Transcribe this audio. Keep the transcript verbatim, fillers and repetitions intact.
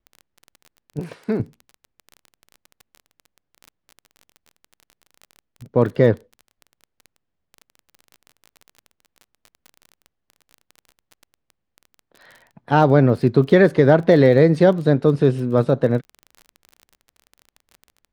¿Por qué? Ah, bueno, si tú quieres quedarte la herencia, pues entonces vas a tener...